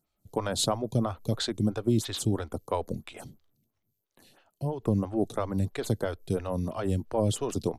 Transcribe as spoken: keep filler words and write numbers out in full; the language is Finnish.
Koneessa on mukana kaksikymmentäviisi suurinta kaupunkia. Auton vuokraaminen kesäkäyttöön on aiempaa suositumpaa.